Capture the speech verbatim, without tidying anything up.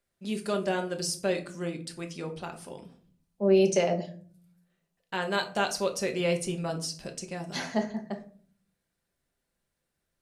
you've gone down the bespoke route with your platform. We did. And that, that's what took the eighteen months to put together.